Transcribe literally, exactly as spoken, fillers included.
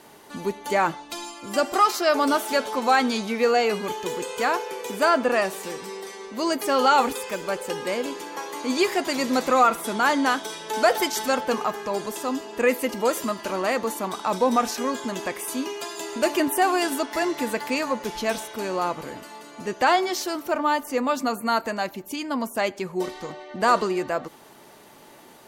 «Буття». Запрошуємо на святкування ювілею гурту «Буття» за адресою вулиця Лаврська, двадцять дев'ять, їхати від метро Арсенальна двадцять четвертим автобусом, тридцять восьмим тролейбусом або маршрутним таксі до кінцевої зупинки за Києво-Печерською лаврою. Детальнішу інформацію можна знати на офіційному сайті гурту дабл ю дабл ю дабл ю крапка